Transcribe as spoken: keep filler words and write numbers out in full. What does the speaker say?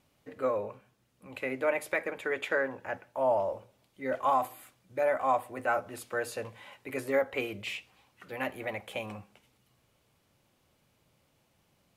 Go. Okay, don't expect them to return at all. You're off, better off without this person because they're a page. They're not even a king.